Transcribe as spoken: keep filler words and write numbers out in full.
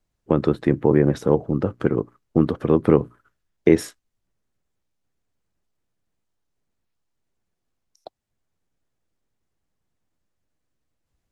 cuánto tiempo habían estado juntas, pero, juntos, perdón, pero es,